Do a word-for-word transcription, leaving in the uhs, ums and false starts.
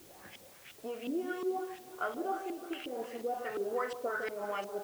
The view, a little sneak peek into what the rewards program was